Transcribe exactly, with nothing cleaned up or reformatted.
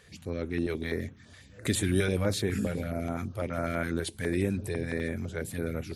Todo aquello que, que sirvió de base para, para el expediente de, vamos a decir, de la